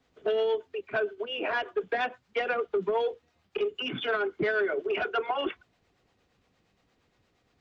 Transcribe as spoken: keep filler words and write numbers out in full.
polls because we had the best get out the vote in Eastern Ontario. We had the most